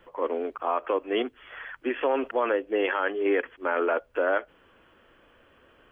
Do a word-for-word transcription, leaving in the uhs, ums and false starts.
akarunk átadni. Viszont van egy néhány érv mellette.